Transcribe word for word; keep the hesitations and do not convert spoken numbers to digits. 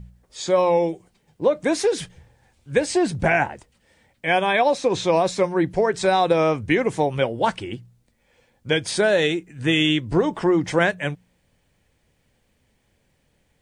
So, look, this is this is bad. And I also saw some reports out of beautiful Milwaukee that say the Brew Crew, Trent, and